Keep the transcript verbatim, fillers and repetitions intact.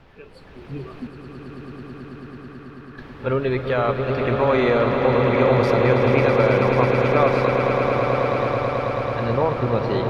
Men under vilka, jag tycker bra i under vilka omständigheter vinner någon pappersklass. En enorm problematik.